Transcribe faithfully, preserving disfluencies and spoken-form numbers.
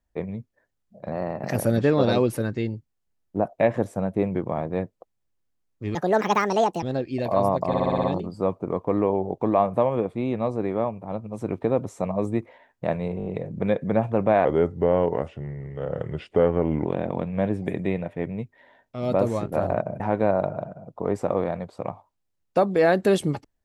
فاهمني. اخر آه سنتين ولا نشتغل. اول سنتين؟ لا، اخر سنتين بيبقوا عادات. بيبقى كلهم حاجات عمليه بتعملها بايدك اه قصدك اه يعني؟ بالظبط، يبقى كله كله عن- طبعا بيبقى فيه نظري بقى وامتحانات نظري وكده، بس انا قصدي يعني بن... بنحضر بقى عادات بقى وعشان نشتغل و... ونمارس بايدينا، فاهمني. اه بس طبعا فاهم. فدي حاجة كويسة قوي يعني بصراحة. طب يعني انت مش